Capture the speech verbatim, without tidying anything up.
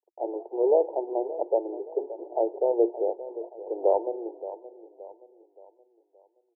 Eine Schnuller kann man ab einem bestimmten Alter wegwerfen, den Daumen nicht.